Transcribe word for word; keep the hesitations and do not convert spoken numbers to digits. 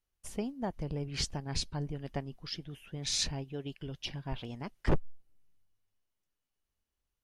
Zein da telebistan aspaldi honetan ikusi duzuen saiorik lotsagarrienak?